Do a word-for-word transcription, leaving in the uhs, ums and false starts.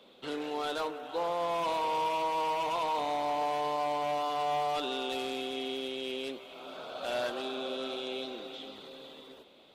ولا الضالين. آمين.